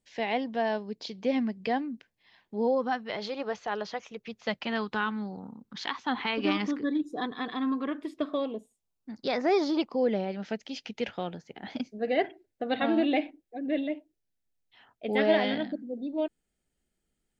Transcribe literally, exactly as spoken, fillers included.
في علبة وتشديها من الجنب، وهو بقى بيبقى جيلي بس على شكل بيتزا كده، وطعمه مش احسن حاجة لا، يعني ما سك... تهزريش، انا انا انا ما جربتش ده خالص. يعني زي الجيلي كولا، يعني ما فاتكيش كتير خالص يعني. بجد؟ طب الحمد اه. لله، الحمد لله. انت عارفه اللي انا و كنت بجيبه؟